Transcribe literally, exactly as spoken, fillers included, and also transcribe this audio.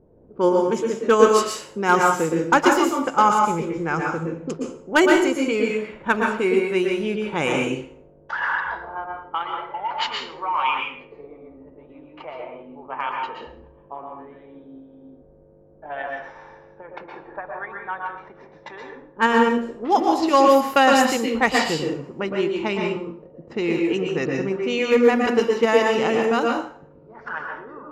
for Mister George Nelson. I just wanted to ask you, Mister Nelson, when did you come to the U K? Uh, I actually arrived in the U K, Wolverhampton, on the uh, thirteenth of February nineteen sixty-two. And what was your first impression when you came to England? I mean, do you remember the journey over?